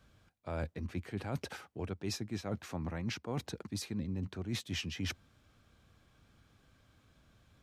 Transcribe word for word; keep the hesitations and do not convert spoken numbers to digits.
äh, entwickelt hat. Oder besser gesagt vom Rennsport ein bisschen in den touristischen Skisport